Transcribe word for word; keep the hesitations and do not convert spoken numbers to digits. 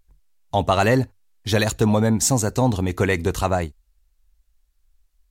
En parallèle, j'alerte moi-même sans attendre mes collègues de travail.